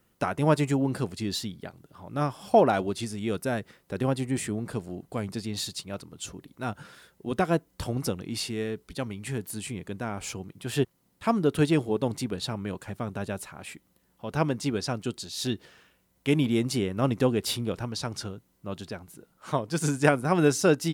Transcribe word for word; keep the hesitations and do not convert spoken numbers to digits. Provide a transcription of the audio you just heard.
打电话进去问客服其实是一样的。好，那后来我其实也有在打电话进去询问客服关于这件事情要怎么处理。那我大概统整了一些比较明确的资讯，也跟大家说明，就是他们的推荐活动基本上没有开放大家查询。好，他们基本上就只是给你连结，然后你丢给亲友，他们上车，然后就这样子。好，就只是这样子。他们的设计